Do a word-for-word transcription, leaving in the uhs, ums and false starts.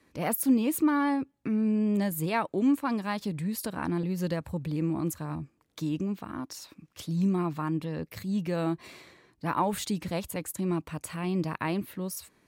Der ist zunächst mal mh, eine sehr umfangreiche, düstere Analyse der Probleme unserer Gegenwart. Klimawandel, Kriege, der Aufstieg rechtsextremer Parteien, der Einfluss